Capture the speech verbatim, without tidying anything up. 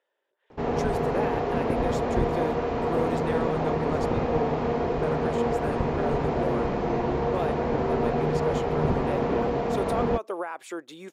truth to that, and I think there's some truth to the road is narrow and there'll be less people that are Christians than rather than more. But that might be a discussion for another day. So talk about the rapture. Do you